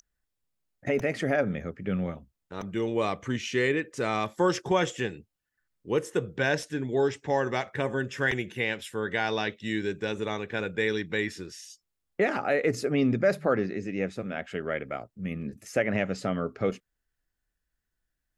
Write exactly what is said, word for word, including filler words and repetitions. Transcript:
Hey, thanks for having me. Hope you're doing well. I'm doing well. I appreciate it. Uh, first question. What's the best and worst part about covering training camps for a guy like you that does it on a kind of daily basis? Yeah, it's, I mean, the best part is, is that you have something to actually write about. I mean, the second half of summer, post